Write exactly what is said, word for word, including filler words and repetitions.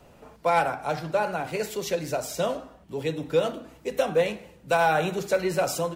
para ajudar na ressocialização do reeducando e também da industrialização